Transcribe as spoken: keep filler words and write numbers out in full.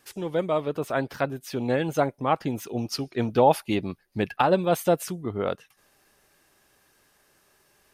Im November wird es einen traditionellen Sankt Martins-Umzug im Dorf geben, mit allem, was dazugehört.